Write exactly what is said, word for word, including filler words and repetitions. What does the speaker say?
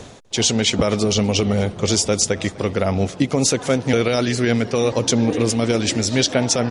Cieszymy się bardzo, że możemy korzystać z takich programów i konsekwentnie realizujemy to, o czym rozmawialiśmy z mieszkańcami.